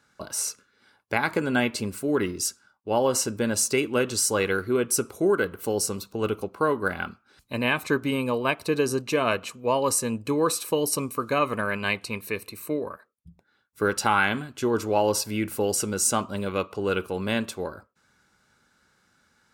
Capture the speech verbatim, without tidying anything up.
Wallace. Back in the nineteen forties, Wallace had been a state legislator who had supported Folsom's political program, and after being elected as a judge, Wallace endorsed Folsom for governor in nineteen fifty-four. For a time, George Wallace viewed Folsom as something of a political mentor.